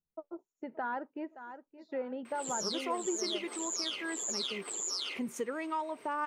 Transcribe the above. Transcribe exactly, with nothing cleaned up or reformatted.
सितार किस श्रेणी का वाद्य Well, this all these यंत्र है? individual characters, and I think considering all of that,